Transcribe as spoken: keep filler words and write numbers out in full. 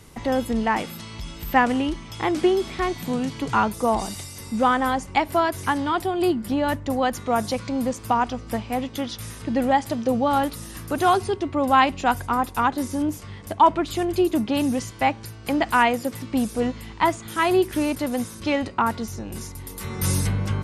matters in life, family and being thankful to our God. Rana's efforts are not only geared towards projecting this part of the heritage to the rest of the world, but also to provide truck art artisans the opportunity to gain respect in the eyes of the people as highly creative and skilled artisans.